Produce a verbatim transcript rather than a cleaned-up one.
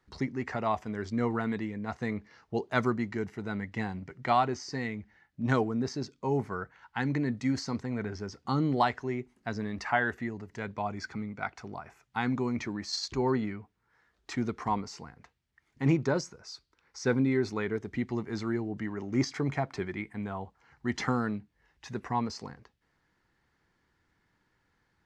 completely cut off and there's no remedy and nothing will ever be good for them again. But God is saying, no, when this is over, I'm going to do something that is as unlikely as an entire field of dead bodies coming back to life. I'm going to restore you to the promised land. And he does this. seventy years later, the people of Israel will be released from captivity and they'll return to the promised land.